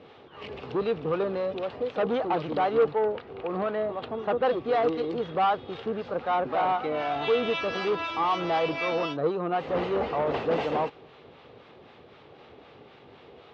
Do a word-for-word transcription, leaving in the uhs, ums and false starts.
दिलीप ढोले ने सभी अधिकारियों को उन्होंने सतर्क किया है कि इस बार किसी भी प्रकार का कोई भी तकलीफ आम नागरिकों को नहीं होना चाहिए और जल जमाव